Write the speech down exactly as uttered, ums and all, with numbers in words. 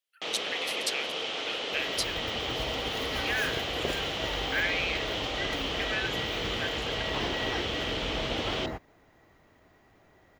That was great if you talk about that too. Yeah, I, it was,